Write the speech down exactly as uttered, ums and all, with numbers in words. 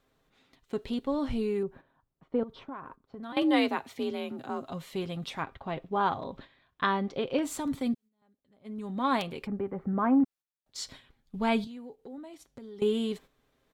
for people who feel trapped, and I know that feeling of, of feeling trapped quite well, and it is something in your mind. It can be this mindset where you almost believe